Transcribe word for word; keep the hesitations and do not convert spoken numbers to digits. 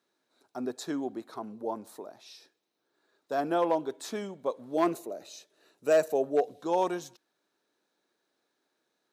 and the two will become one flesh. They are no longer two, but one flesh. Therefore, what God has